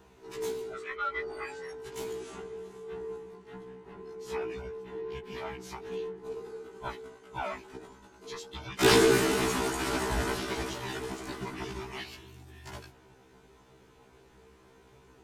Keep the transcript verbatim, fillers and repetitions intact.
생각의 탄생. 살리는 기피할 사람이. 어이, 어이, just do it.